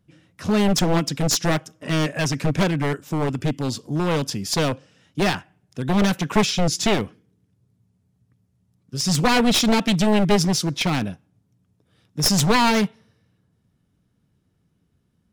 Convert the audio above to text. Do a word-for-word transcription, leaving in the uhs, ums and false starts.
claim to want to construct a, as a competitor for the people's loyalty. So, yeah, they're going after Christians too. This is why we should not be doing business with China. This is why